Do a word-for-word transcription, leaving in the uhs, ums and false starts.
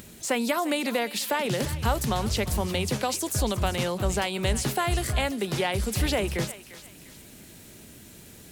Zijn jouw medewerkers veilig? Houtman checkt van meterkast tot zonnepaneel. Dan zijn je mensen veilig en ben jij goed verzekerd.